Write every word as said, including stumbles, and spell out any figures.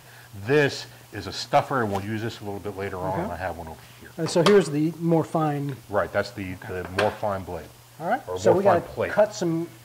This is a stuffer, and we'll use this a little bit later on, okay. and I have one over here. And so here's the more fine... Right, that's the, the more fine blade. All right, so we got to cut some